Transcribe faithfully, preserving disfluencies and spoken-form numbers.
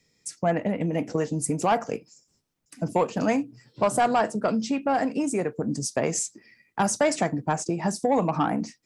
when an imminent collision seems likely. Unfortunately, while satellites have gotten cheaper and easier to put into space, our space tracking capacity has fallen behind,